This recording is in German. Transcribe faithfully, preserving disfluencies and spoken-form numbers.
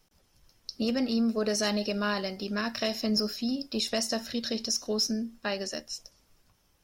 Neben ihm wurde seine Gemahlin, die Markgräfin Sophie, die Schwester Friedrich des Großen, beigesetzt.